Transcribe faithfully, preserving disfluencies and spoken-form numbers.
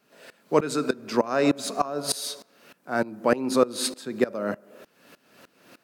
What is it that drives us and binds us together?